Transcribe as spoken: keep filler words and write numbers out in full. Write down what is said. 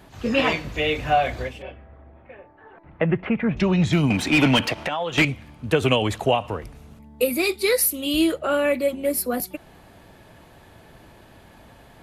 Give me a big, big hug, Risha. And the teachers doing Zooms, even when technology doesn't always cooperate. Is it just me, or did Miss Westbrook